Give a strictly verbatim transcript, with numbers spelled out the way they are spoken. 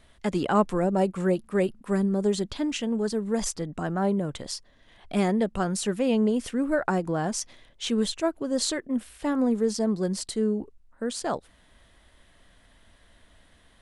At the opera, my great-great-grandmother's attention was arrested by my notice, and, upon surveying me through her eyeglass, she was struck with a certain family resemblance to herself.